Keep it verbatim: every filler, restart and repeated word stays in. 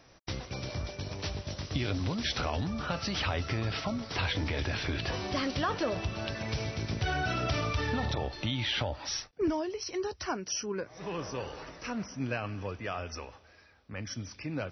Ihren Wunschtraum hat sich Heike vom Taschengeld erfüllt. Dank Lotto. Lotto, die Chance. Neulich in der Tanzschule. So, so. Tanzen lernen wollt ihr also. Menschenskinder